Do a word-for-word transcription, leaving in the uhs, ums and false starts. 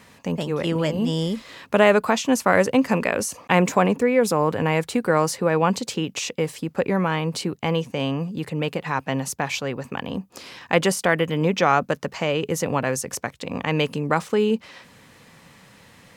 Thank, Thank you, Whitney. you, Whitney. But I have a question as far as income goes. I'm twenty-three years old, and I have two girls who I want to teach. If you put your mind to anything, you can make it happen, especially with money. I just started a new job, but the pay isn't what I was expecting. I'm making roughly